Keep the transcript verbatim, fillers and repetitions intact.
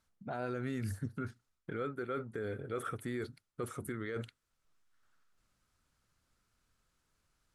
على لمين. الواد الواد الواد خطير. الواد خطير بجد.